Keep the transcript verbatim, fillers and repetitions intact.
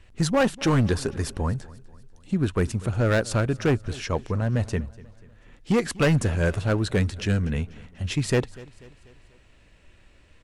His wife joined us at this point. He was waiting for her outside a draper's shop when I met him. He explained to her that I was going to Germany, and she said,